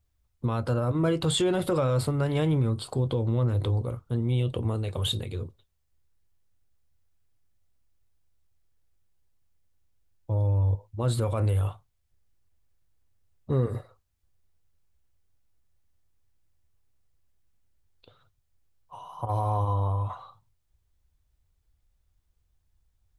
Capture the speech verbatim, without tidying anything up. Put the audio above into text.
まあ、ただあんまり年上の人がそんなにアニメを聞こうとは思わないと思うから、見ようと思わないかもしれないけど。ああ、マジでわかんねえや。うん。ああ。